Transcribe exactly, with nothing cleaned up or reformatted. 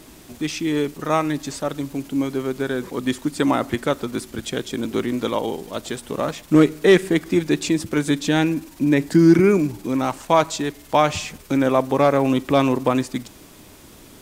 Deși e rar necesar din punctul meu de vedere o discuție mai aplicată despre ceea ce ne dorim de la o, acest oraș, noi efectiv de cincisprezece ani ne târâm în a face pași în elaborarea unui plan urbanistic.